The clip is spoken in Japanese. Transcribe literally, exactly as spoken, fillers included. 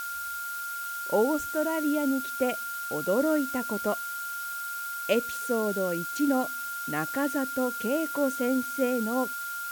オーストラリアに来て驚いたこと。エピソードいちの中里恵子先生の